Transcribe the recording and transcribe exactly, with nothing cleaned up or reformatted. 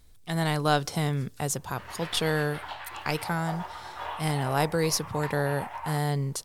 And then I loved him as a pop culture icon and a library supporter. And